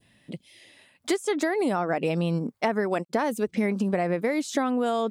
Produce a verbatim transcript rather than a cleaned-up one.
Just a journey already. I mean, everyone does with parenting, but I have a very strong-willed